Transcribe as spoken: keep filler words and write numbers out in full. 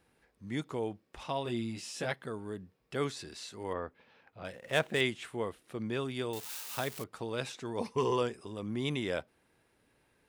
mucopolysaccharidosis, or uh, F H for familial hypercholesterolemia.